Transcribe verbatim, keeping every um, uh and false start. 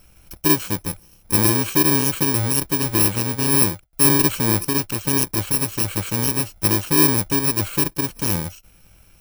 Príncipe, como dijeron a eso los mártires de la rebelión, hombres y mujeres que se han pasado sus asesinados por el solo motivo de ser cristianos.